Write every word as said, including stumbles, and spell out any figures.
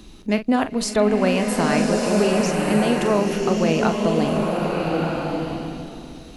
McNutt was stowed away inside with Louise, and they drove away up the lane.